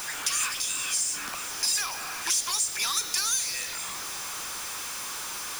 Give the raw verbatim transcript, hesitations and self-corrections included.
Takis. No, we're supposed to be on a diet.